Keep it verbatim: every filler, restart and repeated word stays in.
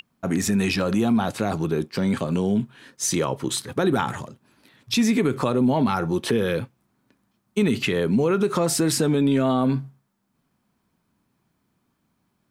تبعیض نژادی هم مطرح بوده چون این خانم سیاه‌پوسته. ولی به هر حال چیزی که به کار ما مربوطه اینه که مورد کاستر سمنیا هم